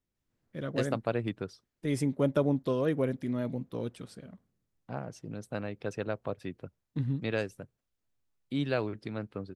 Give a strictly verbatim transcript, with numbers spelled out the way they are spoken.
Era Están cuarenta parejitos. y cincuenta punto dos y cuarenta y nueve punto ocho, o sea. Ah, sí, no están ahí casi a la parcita. Ujú. Mira esta. Y la última entonces.